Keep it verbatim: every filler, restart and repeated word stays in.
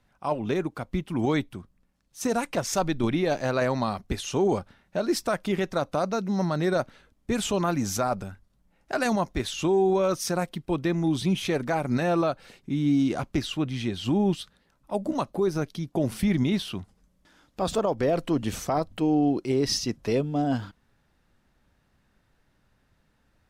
ao ler o capítulo oito. Será que a sabedoria ela é uma pessoa? Ela está aqui retratada de uma maneira personalizada. Ela é uma pessoa? Será que podemos enxergar nela e a pessoa de Jesus? Alguma coisa que confirme isso? Pastor Alberto, de fato, esse tema